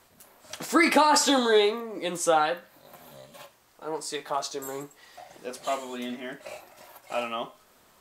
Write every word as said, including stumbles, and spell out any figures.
Free costume ring inside. I don't see a costume ring. That's probably in here. I don't know.